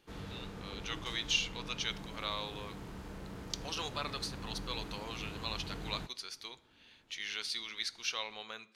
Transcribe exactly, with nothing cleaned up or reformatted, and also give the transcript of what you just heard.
Djokovic od začiatku hral, možno mu paradoxne prospelo to, že nemal až takú ľahkú cestu, čiže si už vyskúšal moment